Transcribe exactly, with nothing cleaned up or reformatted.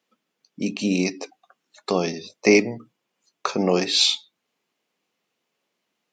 I gyd, doedd dim cynnwys.